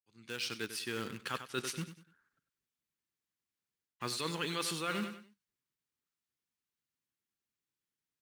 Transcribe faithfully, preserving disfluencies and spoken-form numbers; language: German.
an der Stelle jetzt hier einen Cut setzen. Hast du sonst noch irgendwas zu sagen?